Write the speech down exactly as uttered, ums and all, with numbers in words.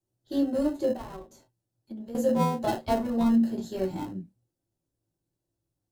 He moved about, invisible, but everyone could hear him.